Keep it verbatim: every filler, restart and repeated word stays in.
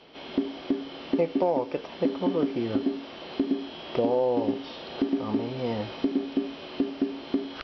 Hey, ball, get the heck over here. Balls. Come in.